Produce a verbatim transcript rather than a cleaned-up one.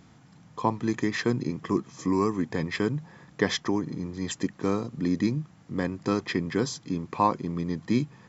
Complications include fluid retention, gastrointestinal bleeding, mental changes, impaired immunity,